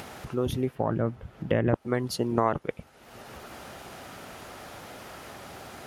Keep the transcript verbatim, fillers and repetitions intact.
closely followed developments in Norway.